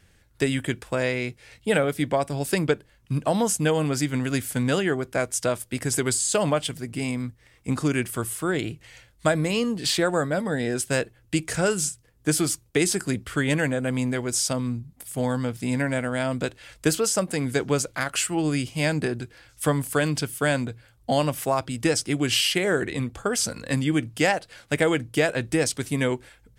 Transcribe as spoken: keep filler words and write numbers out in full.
that you could play, you know, if you bought the whole thing. But almost no one was even really familiar with that stuff because there was so much of the game included for free. My main shareware memory is that because this was basically pre-internet, I mean, there was some form of the internet around, but this was something that was actually handed from friend to friend on a floppy disk. It was shared in person, and you would get, like I would get a disk with, you know,